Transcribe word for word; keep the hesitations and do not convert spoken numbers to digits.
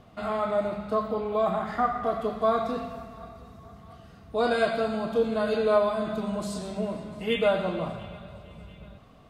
آمنوا اتقوا الله حق تقاته ولا تموتن إلا وأنتم مسلمون. عباد الله،